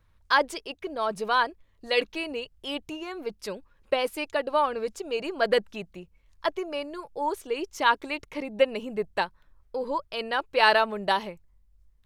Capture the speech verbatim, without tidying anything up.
ਅੱਜ ਇੱਕ ਨੌਜਵਾਨ ਲੜਕੇ ਨੇ ਏ ਟੀ ਐੱਮ ਵਿੱਚੋਂ ਪੈਸੇ ਕਢਵਾਉਣ ਵਿੱਚ ਮੇਰੀ ਮਦਦ ਕੀਤੀ ਅਤੇ ਮੈਨੂੰ ਉਸ ਲਈ ਚਾਕਲੇਟ ਖ਼ਰੀਦਣ ਨਹੀਂ ਦਿੱਤਾ। ਉਹ ਇੰਨਾ ਪਿਆਰਾ ਮੁੰਡਾ ਹੈ।